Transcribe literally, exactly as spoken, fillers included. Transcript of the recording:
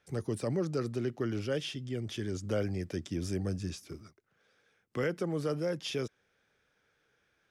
находится, а может даже далеко лежащий ген через дальние такие взаимодействия. Поэтому задача